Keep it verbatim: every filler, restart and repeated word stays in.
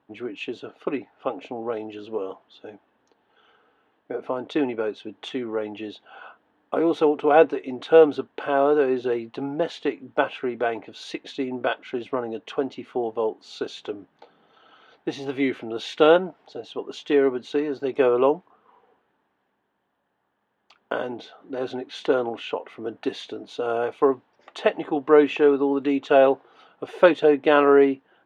which is a fully functional range as well. So you won't find too many boats with two ranges. I also want to add that in terms of power, there is a domestic battery bank of sixteen batteries running a twenty-four volt system. This is the view from the stern, so this is what the steerer would see as they go along. And there's an external shot from a distance. Uh, for a technical brochure with all the detail, a photo gallery